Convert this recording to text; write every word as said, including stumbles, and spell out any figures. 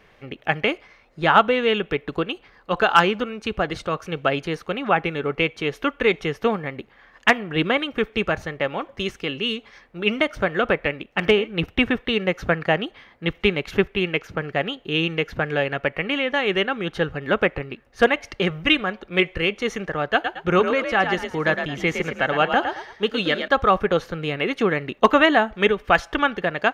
అంటే యాభై వేలు పెట్టుకొని ఒక ఐదు నుంచి పది స్టాక్స్ని బై చేసుకొని వాటిని రొటేట్ చేస్తూ ట్రేడ్ చేస్తూ ఉండండి. And remaining fifty percent amount తీసుకెళ్ళి ఇండెక్స్ ఫండ్లో పెట్టండి. అంటే నిఫ్టీ ఫిఫ్టీ ఇండెక్స్ ఫండ్ కానీ, Nifty next fifty index fund కానీ, ఏ ఇండెక్స్ ఫండ్లో అయినా పెట్టండి, లేదా ఏదైనా మ్యూచువల్ ఫండ్లో పెట్టండి. సో నెక్స్ట్ ఎవ్రీ మంత్ మీరు ట్రేడ్ చేసిన తర్వాత బ్రోకరేజ్ ఛార్జెస్ కూడా తీసేసిన తర్వాత మీకు ఎంత ప్రాఫిట్ వస్తుంది అనేది చూడండి. ఒకవేళ మీరు ఫస్ట్ మంత్ కనుక